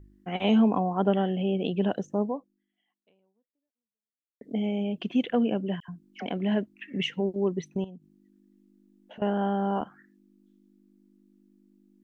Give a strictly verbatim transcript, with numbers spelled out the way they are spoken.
معاهم او عضلة اللي هي يجي لها اصابة آه، كتير قوي قبلها، يعني قبلها بشهور بسنين. ف